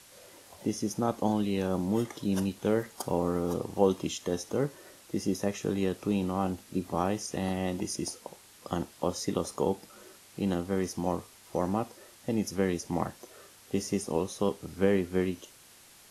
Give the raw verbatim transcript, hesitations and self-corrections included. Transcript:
This is not only a multimeter or a voltage tester, this is actually a two-in-one device, and this is an oscilloscope in a very small format, and it's very smart. This is also very very